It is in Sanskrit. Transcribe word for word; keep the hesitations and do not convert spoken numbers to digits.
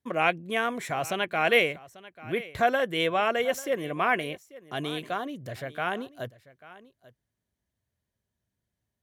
राज्ञां शासनकाले विठ्ठलदेवालयस्य निर्माणे अनेकानि दशकानि अ